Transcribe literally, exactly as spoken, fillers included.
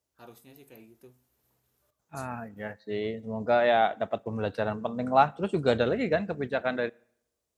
Harusnya sih kayak gitu. Ah, iya sih, semoga ya dapat pembelajaran penting lah. Terus juga ada lagi kan kebijakan dari